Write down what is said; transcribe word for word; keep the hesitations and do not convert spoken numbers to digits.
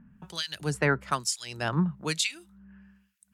was there counseling them, would you?